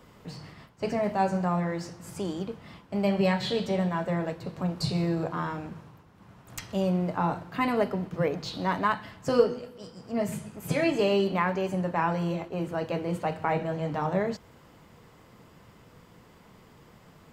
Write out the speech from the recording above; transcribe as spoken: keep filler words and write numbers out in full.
six hundred thousand dollars seed, and then we actually did another like two point two um, in uh, kind of like a bridge. Not not so you know Series A nowadays in the Valley is like at least like five million dollars.